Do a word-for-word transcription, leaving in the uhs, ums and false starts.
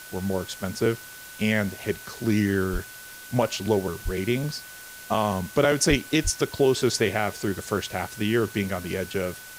were more expensive and had clear, much lower ratings. Um, but I would say it's the closest they have through the first half of the year of being on the edge of